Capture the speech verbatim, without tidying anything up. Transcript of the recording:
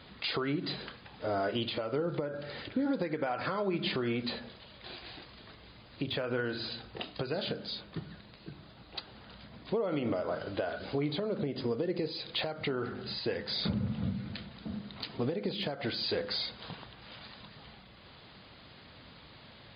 treat uh, each other, but do we ever think about how we treat each other's possessions? What do I mean by that? Will you turn with me to Leviticus chapter six? Leviticus chapter six.